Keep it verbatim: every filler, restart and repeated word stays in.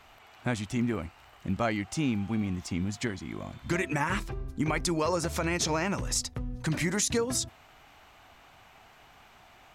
How's your team doing? And by your team, we mean the team whose jersey you own. Good at math? You might do well as a financial analyst. Computer skills?